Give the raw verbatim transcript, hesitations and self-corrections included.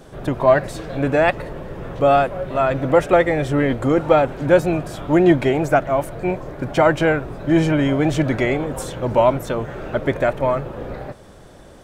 Two cards in the deck, but like the Burst Lycan is really good, but it doesn't win you games that often. The Charger usually wins you the game. It's a bomb, so I picked that one.